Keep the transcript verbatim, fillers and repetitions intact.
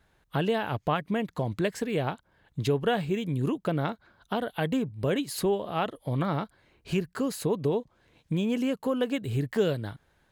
ᱟᱞᱮᱭᱟᱜ apartment complex ᱨᱮᱭᱟᱜ ᱡᱚᱵᱽᱨᱟ ᱦᱤᱨᱤᱡ ᱧᱩᱨᱩᱜ ᱠᱟᱱᱟ ᱟᱨ ᱟᱹᱰᱤ ᱵᱟᱹᱲᱤᱡ ᱥᱚ ᱟᱨ ᱚᱱᱟ ᱦᱤᱨᱠᱟᱹᱣ ᱥᱚ ᱫᱚ ᱧᱮᱧᱮᱞᱤᱭᱟᱹ ᱠᱚ ᱞᱟᱹᱜᱤᱫ ᱦᱤᱨᱠᱟᱹ ᱟᱱᱟᱜ ᱾